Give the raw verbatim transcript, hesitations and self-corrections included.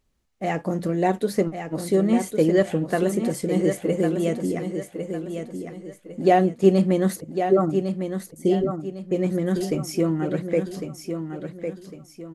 eh, a controlar tus emociones, te ayuda a afrontar las situaciones de estrés del día a día. Ya tienes menos, ya tienes menos, sí, tienes menos tensión al respecto.